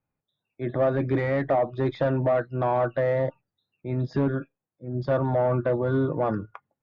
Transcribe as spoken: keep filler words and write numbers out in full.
It was a great objection, but not a insur- insurmountable one.